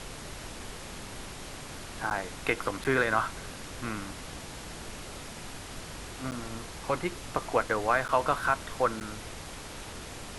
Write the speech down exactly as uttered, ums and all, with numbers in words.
ใช่เก่งสมชื่อเลยเนาะอืมอืมคนที่ประกวด The Voice เขาก็คัดคน